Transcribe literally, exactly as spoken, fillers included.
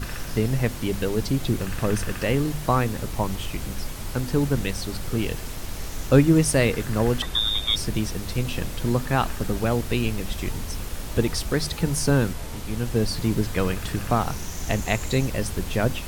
then have the ability to impose a daily fine upon students until the mess was cleared. O U S A acknowledged the city's intention to look out for the well-being of students, but expressed concern that the university was going too far and acting as the judge